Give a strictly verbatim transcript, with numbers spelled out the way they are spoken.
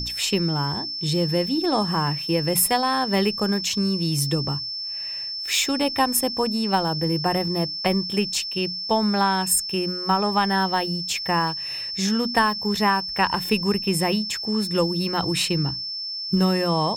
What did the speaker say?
všimla, že ve výlohách je veselá velikonoční výzdoba. Všude, kam se podívala, byly barevné pentličky, pomlásky, malovaná vajíčka, žlutá kuřátka a figurky zajíčků s dlouhýma ušima. No jo,